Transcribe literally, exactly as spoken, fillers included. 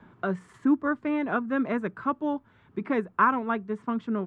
a super fan of them as a couple because I don't like dysfunctional